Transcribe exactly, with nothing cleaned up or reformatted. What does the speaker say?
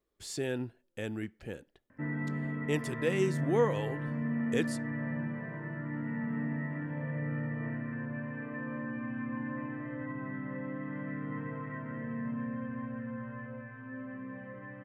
sin and repent. In today's world, it's